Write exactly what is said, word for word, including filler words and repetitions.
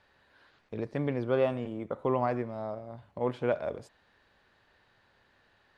الاتنين بالنسبه لي يعني يبقى كلهم عادي، ما ما اقولش لا بس.